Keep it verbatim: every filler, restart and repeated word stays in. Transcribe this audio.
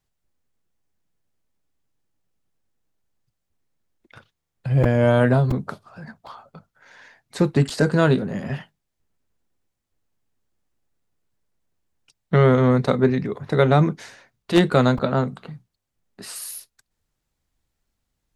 へえ、ラムか。ちょっと行きたくなるよね。うんうん、食べれるよ。だからラム、っていうかなんかなんだっけ。